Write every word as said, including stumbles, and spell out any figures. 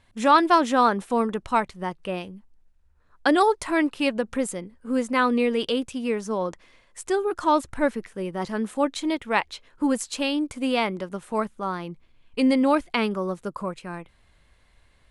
Jean Valjean formed a part of that gang. An old turnkey of the prison, who is now nearly eighty years old, still recalls perfectly that unfortunate wretch who was chained to the end of the fourth line, in the north angle of the courtyard.